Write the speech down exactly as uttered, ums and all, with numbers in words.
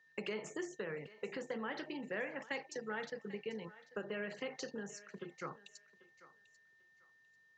against this variant, because they might have been very effective right at the beginning, but their effectiveness could have dropped.